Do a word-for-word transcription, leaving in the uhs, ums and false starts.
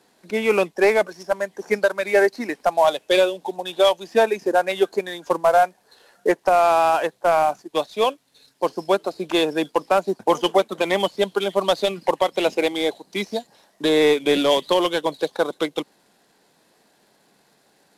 aquello lo entrega precisamente Gendarmería de Chile. Estamos a la espera de un comunicado oficial y serán ellos quienes informarán esta, esta situación, por supuesto, así que es de importancia. Por supuesto, tenemos siempre la información por parte de la Seremía de Justicia de, de lo, todo lo que acontezca respecto al